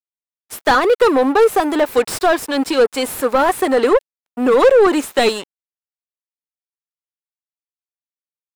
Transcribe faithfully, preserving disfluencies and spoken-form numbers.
స్థానిక Mumbai సందుల food stalls నుంచి వచ్చే సువాసనలు నోరు ఊరిస్తాయి.